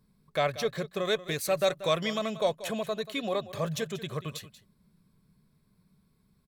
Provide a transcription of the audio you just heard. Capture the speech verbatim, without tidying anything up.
କାର୍ଯ୍ୟକ୍ଷେତ୍ରରେ ପେସାଦାର କର୍ମୀମାନଙ୍କ ଅକ୍ଷମତା ଦେଖି ମୋର ଧୈର୍ଯ୍ୟଚ୍ୟୁତି ଘଟୁଛି।